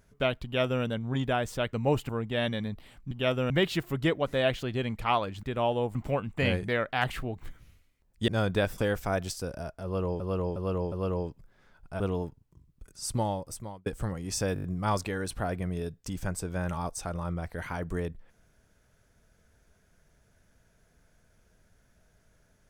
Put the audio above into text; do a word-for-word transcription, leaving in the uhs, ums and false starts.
back together and then re-dissect the most of her again and, and together. It makes you forget what they actually did in college. Did all those important things. Right. Their actual... Yeah, no, Def clarified just a, a little, a little, a little, a little, a little small, small bit from what you said. Myles Garrett is probably going to be a defensive end, outside linebacker hybrid.